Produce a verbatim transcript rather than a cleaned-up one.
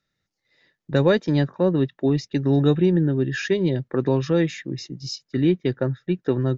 Давайте не откладывать поиски долговременного решения продолжающегося десятилетия конфликта в Нагорном